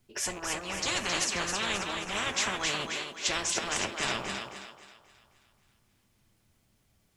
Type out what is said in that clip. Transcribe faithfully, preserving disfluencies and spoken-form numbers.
And when you do this, your mind will naturally just let it go.